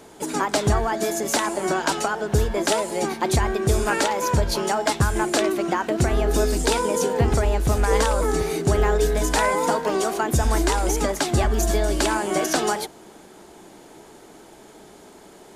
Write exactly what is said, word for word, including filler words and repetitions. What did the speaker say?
I don't know why this has happened, but I probably deserve it. I tried to do my best, but you know that I'm not perfect. I've been praying for forgiveness, you've been praying for my health. When I leave this earth, hoping you'll find someone else, cause yeah, we still young, there's so much